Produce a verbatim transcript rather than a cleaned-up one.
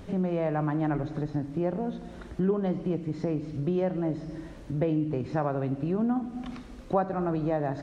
y media de la mañana los tres encierros, lunes dieciséis, viernes veinte y sábado veintiuno, cuatro novilladas